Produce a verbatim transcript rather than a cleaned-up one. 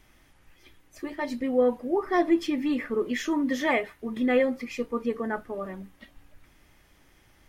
"Słychać było głuche wycie wichru i szum drzew, uginających się pod jego naporem."